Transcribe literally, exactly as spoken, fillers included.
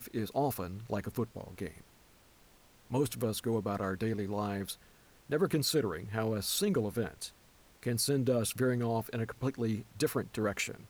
is often like a football game. Most of us go about our daily lives never considering how a single event can send us veering off in a completely different direction